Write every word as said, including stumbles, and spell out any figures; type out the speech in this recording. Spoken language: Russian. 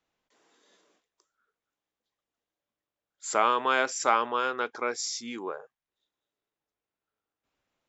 самая самая она красивая